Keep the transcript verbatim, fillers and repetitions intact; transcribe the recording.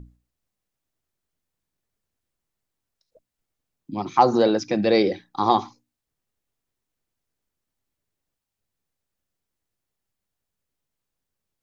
منحدر الاسكندريه، اها.